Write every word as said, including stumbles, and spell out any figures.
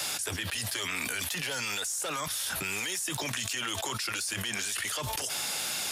Ça pépite euh, Tidjane Salin, mais c'est compliqué. Le coach de C B nous expliquera pourquoi.